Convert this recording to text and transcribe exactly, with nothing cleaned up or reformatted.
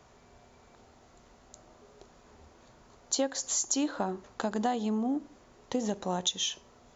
текст стиха когда ему ты заплачешь